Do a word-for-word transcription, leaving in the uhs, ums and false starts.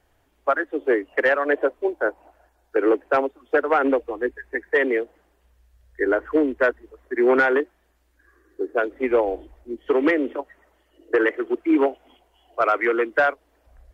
Para eso se crearon esas juntas, pero lo que estamos observando con este sexenio, que las juntas y los tribunales pues han sido instrumento del Ejecutivo para violentar